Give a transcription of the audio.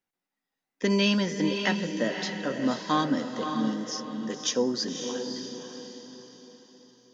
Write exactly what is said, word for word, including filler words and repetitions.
The name is an epithet of Muhammad that means "the chosen one".